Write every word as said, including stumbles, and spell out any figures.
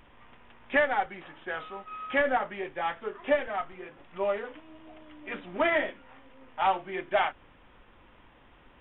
cannot be successful, cannot be a doctor, cannot be a lawyer. It's when I'll be a doctor.